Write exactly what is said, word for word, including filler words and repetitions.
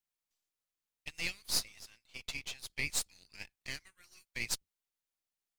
In the off-season, he teaches baseball at Amarillo Baseball.